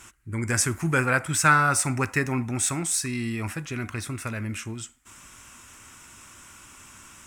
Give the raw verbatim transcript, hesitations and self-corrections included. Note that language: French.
Donc d'un seul coup, bah, voilà, tout ça s'emboîtait dans le bon sens et en fait j'ai l'impression de faire la même chose.